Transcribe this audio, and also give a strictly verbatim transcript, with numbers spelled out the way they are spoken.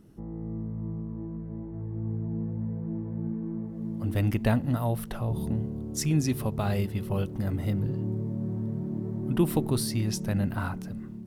Und wenn Gedanken auftauchen, ziehen sie vorbei wie Wolken am Himmel. Und du fokussierst deinen Atem.